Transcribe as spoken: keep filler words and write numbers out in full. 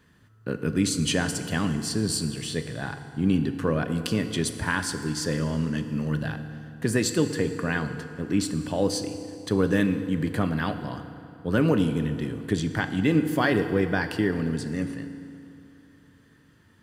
At least in Shasta County, citizens are sick of that. You need to pro. You can't just passively say, "Oh, I'm going to ignore that," because they still take ground, at least in policy, to where then you become an outlaw. Well, then what are you going to do? Because you you didn't fight it way back here when it was an infant.